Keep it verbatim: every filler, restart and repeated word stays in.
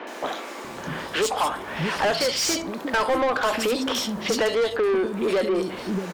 je crois. Alors c'est un roman graphique, c'est-à-dire qu'il y a des